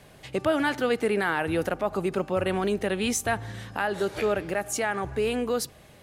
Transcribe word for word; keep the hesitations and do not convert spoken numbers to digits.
E poi un altro veterinario, tra poco vi proporremo un'intervista al dottor Graziano Pengos.